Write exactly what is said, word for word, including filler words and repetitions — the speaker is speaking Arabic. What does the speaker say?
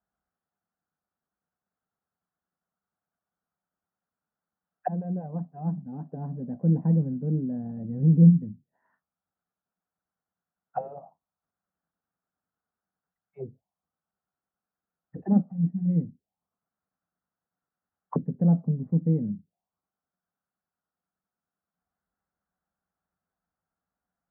لا لا لا، واحدة واحدة واحدة واحدة، ده كل حاجة من دول آه، جميل جدًا. آه، إيه، بتلعب كونغ فو فين؟ كنت بتلعب كونغ فو فين؟